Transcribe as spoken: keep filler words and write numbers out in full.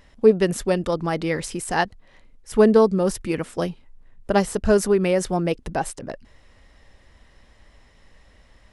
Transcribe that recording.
"We've been swindled, my dears," he said. "Swindled most beautifully. But I suppose we may as well make the best of it."